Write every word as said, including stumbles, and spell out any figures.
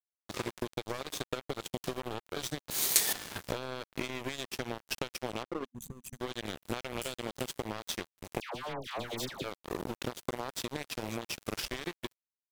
Republike dvadeset, tako da smo tu vrlo oprezni i vidjet ćemo što ćemo napraviti u sljedećoj godini. Naravno radimo transformaciju. U transformaciji nećemo moći proširiti